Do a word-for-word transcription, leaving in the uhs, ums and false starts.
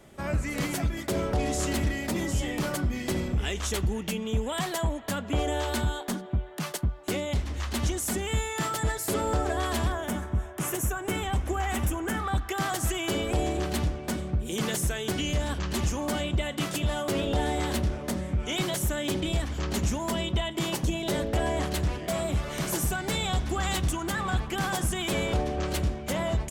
haichagui ni wala ukabila, hey, jinsia wala sura. Sasa ni ya kwetu na makazi, inasaidia kujua idadi kila wilaya, inasaidia kujua idadi kila kaya. Hey, sasa ni ya kwetu na makazi.